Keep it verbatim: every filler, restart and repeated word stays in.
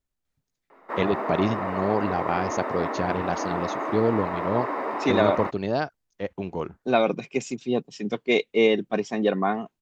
El París no la va a desaprovechar. El Arsenal le sufrió, lo miró, Sí, tuvo la, una ver- oportunidad, eh, un gol. la verdad es que sí, fíjate, siento que el Paris Saint-Germain